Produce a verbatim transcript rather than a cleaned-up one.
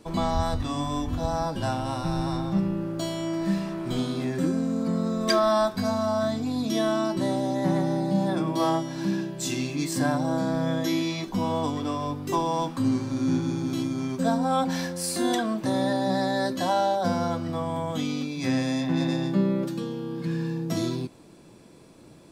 窓から見える赤い屋根は小さい頃僕が住んでたあの家